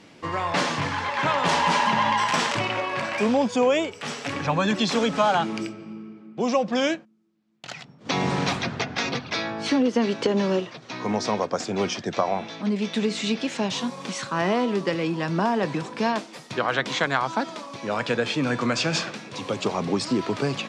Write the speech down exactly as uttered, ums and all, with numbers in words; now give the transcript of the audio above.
Tout le monde sourit? J'en vois deux qui sourient pas, là. Bougeons plus. Si on les invitait à Noël? Comment ça, on va passer Noël chez tes parents? On évite tous les sujets qui fâchent, hein. Israël, le Dalai Lama, la burqa. Il y aura Jackie Chan et Arafat? Il y aura Kadhafi, Enrico Macias. Dis pas qu'il y aura Bruce Lee et Popek.